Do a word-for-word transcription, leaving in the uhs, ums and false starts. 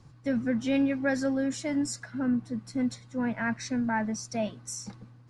The Virginia resolutions come to tempt joint action by the states.